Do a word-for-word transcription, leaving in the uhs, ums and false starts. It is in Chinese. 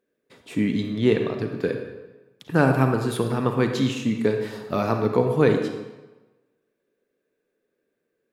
去营业嘛，对不对？那他们是说他们会继续跟呃他们的工会